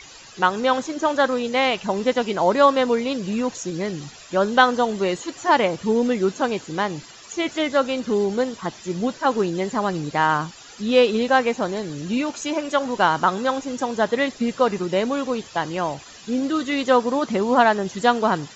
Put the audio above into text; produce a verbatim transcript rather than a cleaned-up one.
망명 신청자로 인해 경제적인 어려움에 몰린 뉴욕시는 연방정부에 수차례 도움을 요청했지만 실질적인 도움은 받지 못하고 있는 상황입니다. 이에 일각에서는 뉴욕시 행정부가 망명 신청자들을 길거리로 내몰고 있다며 인도주의적으로 대우하라는 주장과 함께